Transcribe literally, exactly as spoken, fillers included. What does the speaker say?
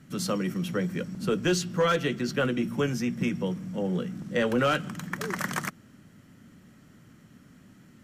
to somebody from Springfield. So this project is going to be Quincy people only. And we're not